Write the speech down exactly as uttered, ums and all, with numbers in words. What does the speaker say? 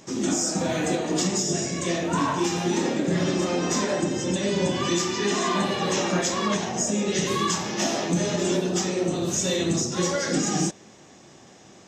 See that?